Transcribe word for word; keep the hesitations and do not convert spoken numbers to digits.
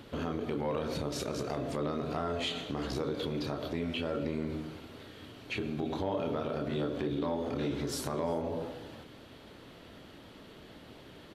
هم عبارت هست از اولا اشک محضرتون تقدیم کردیم که بکاء بر ابی عبدالله علیه السلام